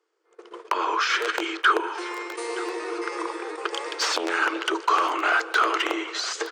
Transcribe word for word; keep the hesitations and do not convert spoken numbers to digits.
عاشقی تو، سینه‌ام دکان عطاریست.